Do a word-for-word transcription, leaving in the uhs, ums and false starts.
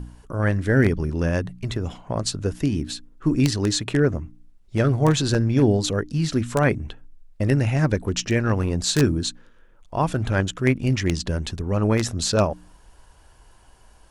are invariably led into the haunts of the thieves, who easily secure them. Young horses and mules are easily frightened, and in the havoc which generally ensues, oftentimes great injury is done to the runaways themselves.